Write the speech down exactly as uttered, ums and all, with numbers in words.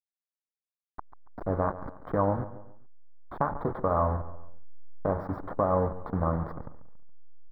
So that's John chapter twelve, verses twelve to nineteen.